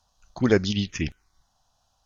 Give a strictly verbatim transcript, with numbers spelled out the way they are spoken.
Coulabilité.